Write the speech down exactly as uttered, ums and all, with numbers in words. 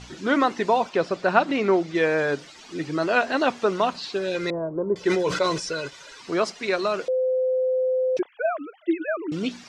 nu är man tillbaka, så att det här blir nog eh, liksom en, en öppen match eh, med, med mycket målchanser. Och jag spelar nittio